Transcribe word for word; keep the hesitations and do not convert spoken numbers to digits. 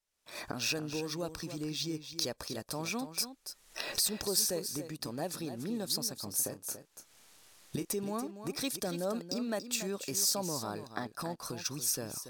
Un jeune bourgeois privilégié qui a pris la tangente. Son procès débute en avril mille neuf cent cinquante-sept. Les témoins décrivent un homme immature et sans morale, un cancre jouisseur.